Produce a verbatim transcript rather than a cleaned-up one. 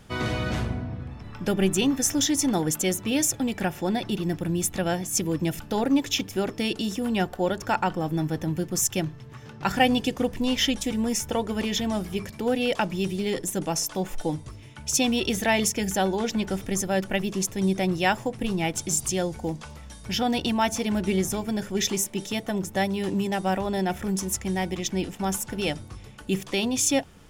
Добрый день, вы слушаете новости СБС, у микрофона Ирина Бурмистрова. Сегодня вторник, четвёртого июня. Коротко о главном в этом выпуске. Охранники крупнейшей тюрьмы строгого режима в Виктории объявили забастовку. Семьи израильских заложников призывают правительство Нетаньяху принять сделку. Жены и матери мобилизованных вышли с пикетом к зданию Минобороны на Фрунзенской набережной в Москве. И в теннисе